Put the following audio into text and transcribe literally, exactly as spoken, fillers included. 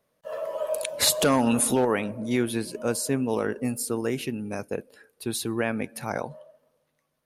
Stone flooring uses a similar installation method to ceramic tile.